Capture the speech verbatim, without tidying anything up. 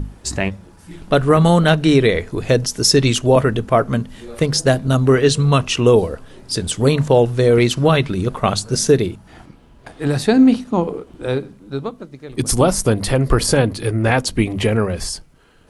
Staying. But Ramon Aguirre, who heads the city's water department, thinks that number is much lower, since rainfall varies widely across the city. It's less than ten percent, and that's being generous.